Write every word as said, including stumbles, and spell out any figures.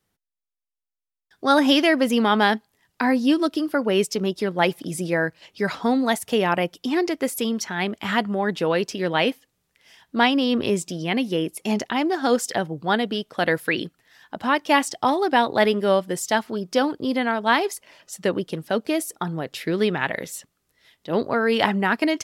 Well, hey there, busy mama. Are you looking for ways to make your life easier, your home less chaotic, and at the same time add more joy to your life? My name is Deanna Yates, and I'm the host of Wannabe Clutter-Free, a podcast all about letting go of the stuff we don't need in our lives so that we can focus on what truly matters. Don't worry, I'm not going to